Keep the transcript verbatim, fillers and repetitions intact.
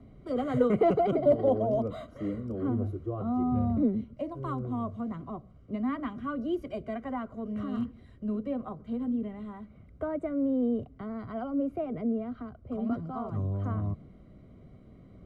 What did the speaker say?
ตื่นแล้วเหรอลูกโอ้โหเสียงหนูมันสุดยอดจริงเลยเอ๊ะต้องเปล่าพอพอหนังออกเดี๋ยวนะหนังเข้ายี่สิบเอ็ดกรกฎาคมนี้หนูเตรียมออกเทปทันทีเลยไหมคะก็จะมีอัลบั้มพิเศษอันนี้ค่ะเพลงประกอบค่ะ